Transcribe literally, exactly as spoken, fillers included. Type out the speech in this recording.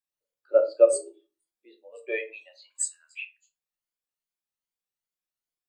kraska olur. Biz bunu döym iynəsi ilə eləmişik.